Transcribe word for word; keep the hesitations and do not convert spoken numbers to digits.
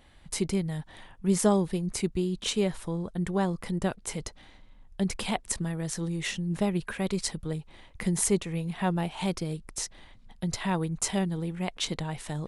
to dinner, resolving to be cheerful and well conducted, and kept my resolution very creditably, considering how my head ached and how internally wretched I felt.